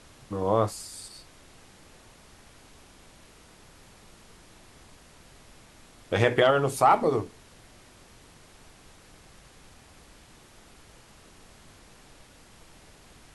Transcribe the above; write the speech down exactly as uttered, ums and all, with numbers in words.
Nossa. É happy hour no sábado?